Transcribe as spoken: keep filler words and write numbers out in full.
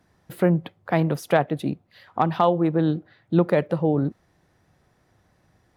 different kind of strategy on how we will look at the whole